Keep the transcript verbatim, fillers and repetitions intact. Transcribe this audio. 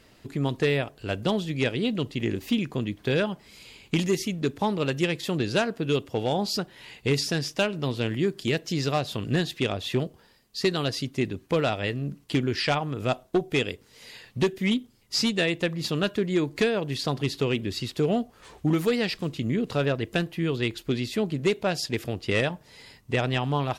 Documentaire La danse du guerrier, dont il est le fil conducteur, il décide de prendre la direction des Alpes de Haute-Provence et s'installe dans un lieu qui attisera son inspiration. C'est dans la cité de Paul-Arène que le charme va opérer. Depuis, Sid a établi son atelier au cœur du centre historique de Sisteron, où le voyage continue au travers des peintures et expositions qui dépassent les frontières. Dernièrement, l'artiste